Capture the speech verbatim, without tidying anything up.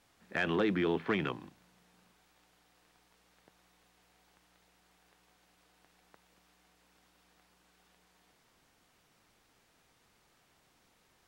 and labial frenum.